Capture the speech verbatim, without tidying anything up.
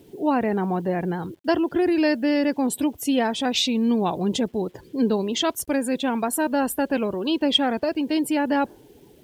o arenă modernă. Dar lucrările de reconstrucție așa și nu au început. În două mii șaptesprezece, Ambasada Statelor Unite și-a arătat intenția de a